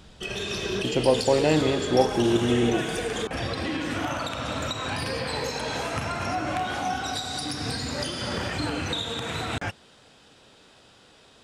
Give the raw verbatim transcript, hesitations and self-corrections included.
It's about forty-nine minutes walk to Woodley Loop.